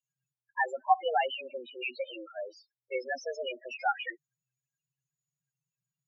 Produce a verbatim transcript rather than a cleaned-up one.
As the population continued to increase, businesses and infrastructure